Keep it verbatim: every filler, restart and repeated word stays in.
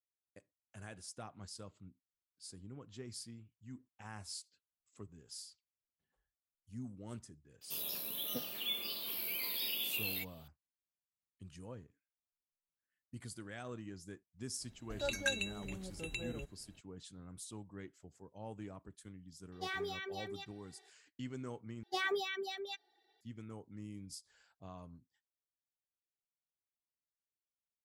And I had to stop myself and say, you know what, J C, you asked for this. You wanted this. So uh, enjoy it. Because the reality is that this situation right now, which is a beautiful situation, and I'm so grateful for all the opportunities that are opening up, all the doors, even though it means, even though it means, um,